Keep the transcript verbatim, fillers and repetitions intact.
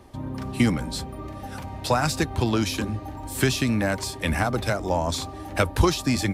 Humans. Plastic pollution, fishing nets, and habitat loss have pushed these